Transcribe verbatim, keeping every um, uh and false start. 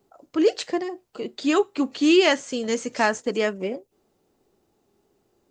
política, né? Que, que, o que, assim, nesse caso, teria a ver?